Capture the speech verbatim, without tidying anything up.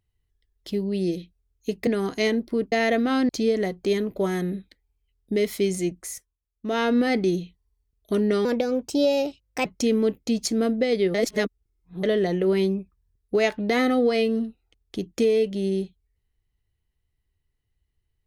ki wiye. Ikno en pud kare ma tye latin kwan me physics. Muhammadi onongo dong tye ka timo tic mabeco calo lalweny wek dano weng kitegi.